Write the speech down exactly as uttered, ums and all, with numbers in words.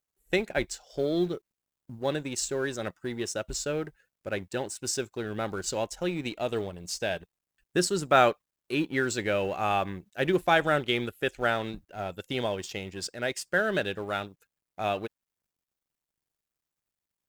think I told one of these stories on a previous episode, but I don't specifically remember, so I'll tell you the other one instead. This was about eight years ago. Um, I do a five-round game. The fifth round, uh, the theme always changes, and I experimented around uh, with